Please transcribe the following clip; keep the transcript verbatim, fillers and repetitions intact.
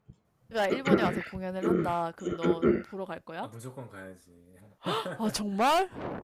가 일본에 와서 공연을 한다. 그럼 너 보러 갈 아, 거야? 무조건 가야지. 아, 정말?